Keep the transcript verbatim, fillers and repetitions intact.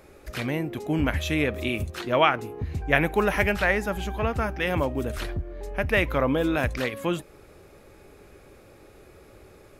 كمان تكون محشية بايه يا وعدي، يعني كل حاجة انت عايزها في الشوكولاتة هتلاقيها موجودة فيها، هتلاقي كراميل، هتلاقي فستق،